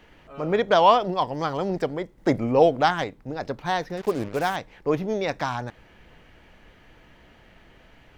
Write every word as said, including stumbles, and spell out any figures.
มันไม่ได้แปลว่ามึงออกกำลังแล้วมึงจะไม่ติดโรคได้มึงอาจจะแพร่เชื้อให้คนอื่นก็ได้โดยที่ไม่มีอาการ